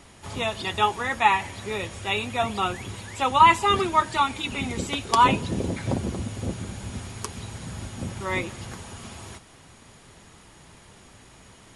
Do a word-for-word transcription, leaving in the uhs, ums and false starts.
Yep, now don't rear back. Good. Stay in go mode. So last time we worked on keeping your seat light. Great.